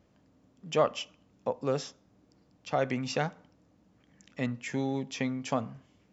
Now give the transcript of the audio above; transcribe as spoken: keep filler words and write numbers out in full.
George Oehlers Cai Bixia and Chew Kheng Chuan